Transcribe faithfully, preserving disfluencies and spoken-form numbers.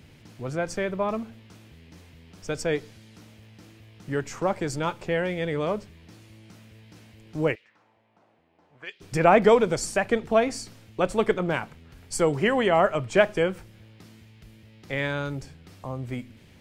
What does that say at the bottom? Does that say, your truck is not carrying any loads? Wait. Did I go to the second place? Let's look at the map. So here we are, objective, and on the